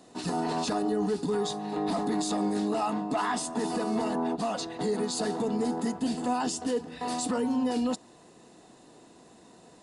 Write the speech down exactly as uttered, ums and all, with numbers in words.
Shiny rippers have been sung and lambasted. The man has hit his hypernated and fasted. Spring and